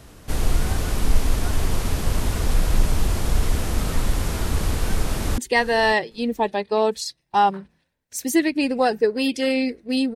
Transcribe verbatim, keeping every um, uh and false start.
Together, unified by God. Um, specifically the work that we do, we